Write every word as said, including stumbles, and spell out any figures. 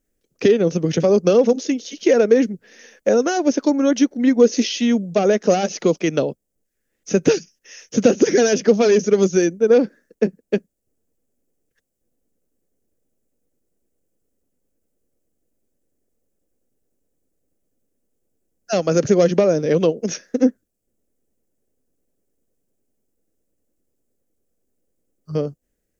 Ok, não sabia o que eu tinha falado. Não, vamos sentir que era mesmo. Ela, não, você combinou de ir comigo assistir o balé clássico. Eu fiquei, não. Você tá, você tá de sacanagem que eu falei isso pra você, entendeu? Não, mas é porque você gosta de balé, né? Eu não. Aham.